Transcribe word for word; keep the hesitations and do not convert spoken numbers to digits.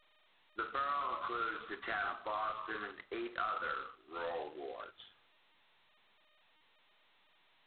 The borough includes the town of Boston and eight other rural wards.